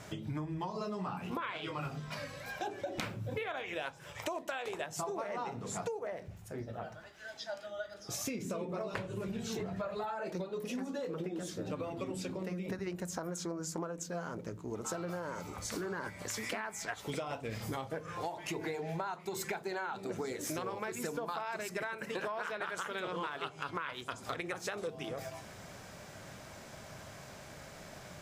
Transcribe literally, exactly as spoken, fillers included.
Non mollano mai. Mai. Io me la... Viva la vita, tutta la vita. Stavo parlando, stupendo. Sì, stavo parlando. Finisce di parlare, quando chiude, ma tu abbiamo ancora un secondo lì. Te devi incazzare nel secondo questo malezionante ancora. Si è allenato, si è allenato, si incazza. Scusate. No. Occhio che è un matto scatenato questo. Non ho mai questo visto fare scatenato. grandi cose alle persone normali. Mai. Sto ringraziando Dio.